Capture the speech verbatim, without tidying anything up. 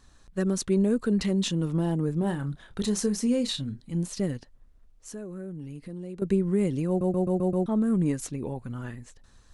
There must be no contention of man with man, but association instead. So only can labour be really or harmoniously organised.